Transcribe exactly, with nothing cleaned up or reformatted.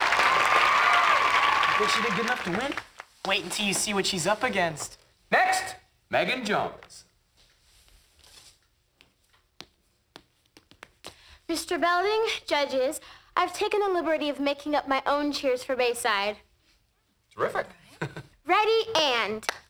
You think she did good enough to win? Wait until you see what she's up against. Next, Megan Jones. Mister Belding, judges, I've taken the liberty of making up my own cheers for Bayside. Terrific. Ready, and...